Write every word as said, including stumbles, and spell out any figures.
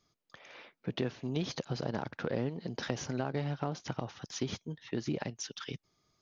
Wir dürfen nicht aus einer aktuellen Interessenlage heraus darauf verzichten, für sie einzutreten.